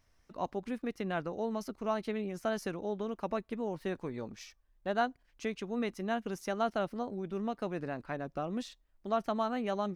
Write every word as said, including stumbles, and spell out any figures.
Apokrif metinlerde olması Kur'an-ı Kerim'in insan eseri olduğunu kapak gibi ortaya koyuyormuş. Neden? Çünkü bu metinler Hristiyanlar tarafından uydurma kabul edilen kaynaklarmış. Bunlar tamamen yalan